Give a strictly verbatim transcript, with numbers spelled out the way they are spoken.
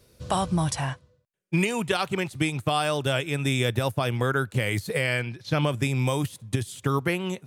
Bob Motta. New documents being filed uh, in the uh, Delphi murder case, and some of the most disturbing